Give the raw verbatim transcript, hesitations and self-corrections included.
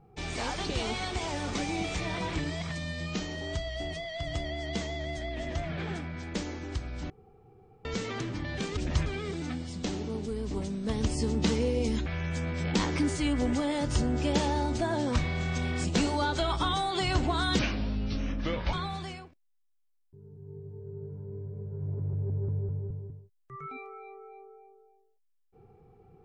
I can see when we're together. So you are the only one. The only